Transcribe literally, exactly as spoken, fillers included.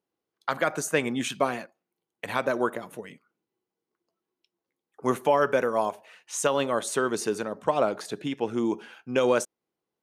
I've got this thing and you should buy it. And how'd that work out for you? We're far better off selling our services and our products to people who know us